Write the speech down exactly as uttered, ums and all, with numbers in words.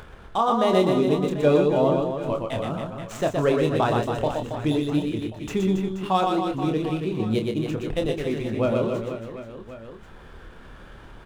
Are men and women to go on forever, separated by this possibility into two hardly communicating and yet interpenetrating worlds?